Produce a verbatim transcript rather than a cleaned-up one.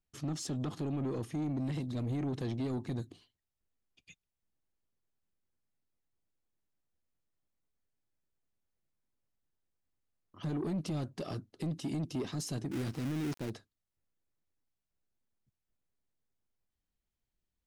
في نفس الضغط اللي هم بيبقوا فيه من ناحيه جماهير وتشجيع وكده. حلو. انت هت... هت... انت انت حاسه هتبقي هتعملي ايه ساعتها؟